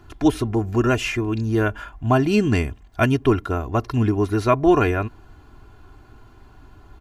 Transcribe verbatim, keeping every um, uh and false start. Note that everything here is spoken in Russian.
способов выращивания малины, они только воткнули возле забора, и она